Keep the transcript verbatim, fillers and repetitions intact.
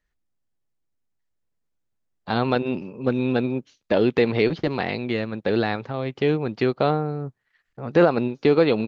À, mình mình mình tự tìm hiểu trên mạng về mình tự làm thôi chứ mình chưa có, tức là mình chưa có dùng